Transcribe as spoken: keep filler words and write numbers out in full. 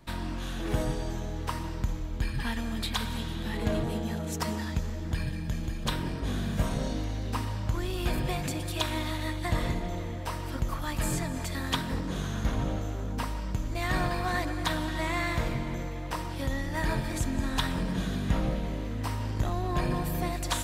I don't want you to think about anything else tonight. We've been together for quite some time. Now I know that your love is mine. No more fantasy.